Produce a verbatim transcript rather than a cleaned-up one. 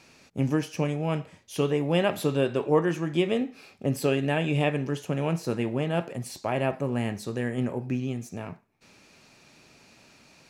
In verse twenty-one, so they went up, so the, the orders were given, and so now you have in verse twenty-one, so they went up and spied out the land, so they're in obedience now.